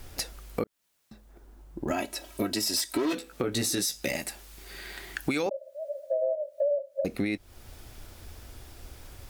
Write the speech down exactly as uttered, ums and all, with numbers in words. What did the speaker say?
right, or this is good, or this is bad. We all like we